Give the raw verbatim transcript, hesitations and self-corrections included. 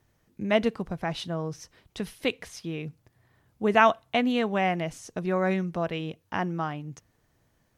medical professionals to fix you without any awareness of your own body and mind.